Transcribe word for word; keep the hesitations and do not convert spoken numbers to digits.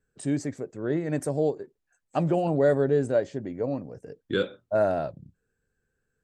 two, six foot three, and it's a whole. I'm going wherever it is that I should be going with it. Yeah. Um,